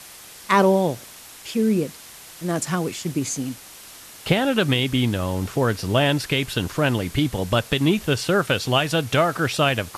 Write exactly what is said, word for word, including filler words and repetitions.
at all, period. And that's how it should be seen. Canada may be known for its landscapes and friendly people, but beneath the surface lies a darker side of